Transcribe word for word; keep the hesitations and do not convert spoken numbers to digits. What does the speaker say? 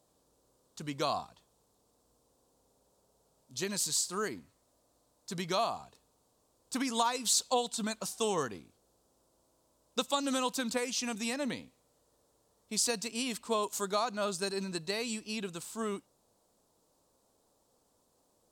to be God. Genesis three, to be God, to be life's ultimate authority. The fundamental temptation of the enemy. He said to Eve, quote, "For God knows that in the day you eat of the fruit